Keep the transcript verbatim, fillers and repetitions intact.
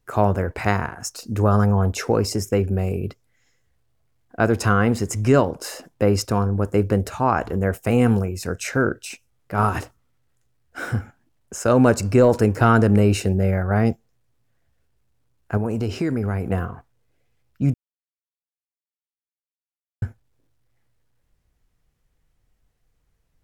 call their past, dwelling on choices they've made. Other times it's guilt based on what they've been taught in their families or church. God, so much guilt and condemnation there, right? I want you to hear me right now. You